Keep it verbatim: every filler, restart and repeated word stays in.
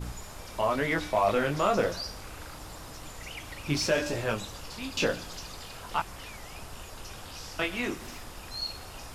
Honor your father and mother. He said to him, Teacher, I, my youth,